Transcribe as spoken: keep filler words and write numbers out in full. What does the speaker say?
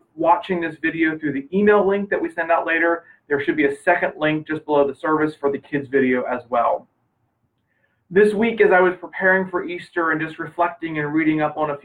watching this video through the email link that we send out later, there should be a second link just below the service for the kids video as well. This week, as I was preparing for Easter and just reflecting and reading up on a few